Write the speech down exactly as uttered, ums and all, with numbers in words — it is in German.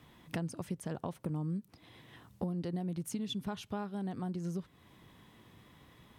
ganz offiziell aufgenommen. Und in der medizinischen Fachsprache nennt man diese Sucht